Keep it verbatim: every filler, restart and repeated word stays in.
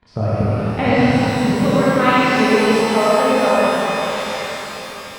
And what we're trying to do is help the